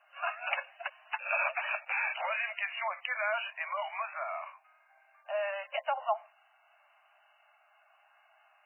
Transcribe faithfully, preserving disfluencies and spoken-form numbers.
Troisième question, à quel âge est mort Mozart? Euh, quatorze ans.